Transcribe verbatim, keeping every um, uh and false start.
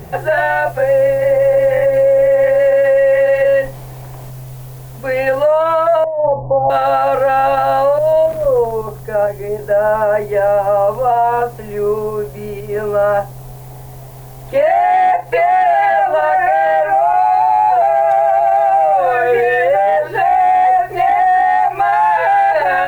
забыть было пора, о, когда я вас любила. Кипела кровь, жизнь нема,